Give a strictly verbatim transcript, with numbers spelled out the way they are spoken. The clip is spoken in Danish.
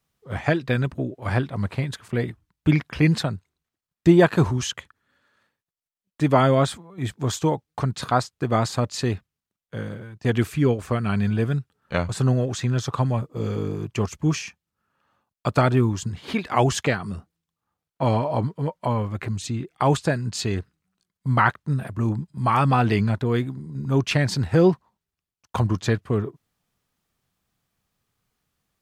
halvt Dannebrog og halvt amerikanske flag. Bill Clinton. Det, jeg kan huske, det var jo også, hvor stor kontrast det var så til, øh, det er det jo fire år før nine eleven, ja. Og så nogle år senere, så kommer øh, George Bush, og der er det jo sådan helt afskærmet, og, og, og, og hvad kan man sige, afstanden til magten er blevet meget, meget længere. Det var ikke, no chance in hell, kom du tæt på